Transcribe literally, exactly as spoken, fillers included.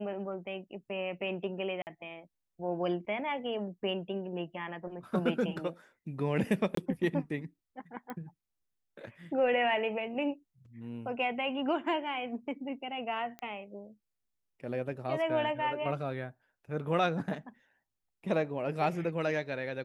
बोल- बोलते हैं कि पे, पेंटिंग के लिए जाते हैं। वो बोलते हैं ना कि पेंटिंग लेके आना, तुम इसको घो, बेचेंगे। घोड़े वाली पेंटिंग। घोड़े वाली पेंटिंग। हम्म। वो कहता है कि घोड़ा कहाँ है इसमें? तो कह रहा है घास कहाँ है इसमें? क्या लगा था घास कहता है का है, घोड़ा खा क्या था गया। घोड़ा खा गया, तो फिर घोड़ा कहाँ है? कह रहा है घोड़ा घास से, तो घोड़ा क्या करेगा जब